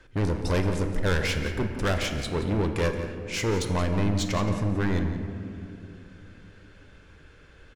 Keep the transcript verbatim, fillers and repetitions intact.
You're the plague of the parish, and a good thrashing is what you will get, sure as my name's Jonathan Green.